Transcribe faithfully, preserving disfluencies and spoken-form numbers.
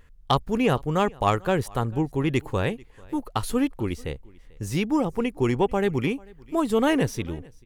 আপুনি আপোনাৰ পাৰ্কাৰ ষ্টাণ্টবোৰ কৰি দেখুৱাই মোক আচৰিত কৰিছে যিবোৰ আপুনি কৰিব পাৰে বুলি মই জনাই নাছিলোঁ।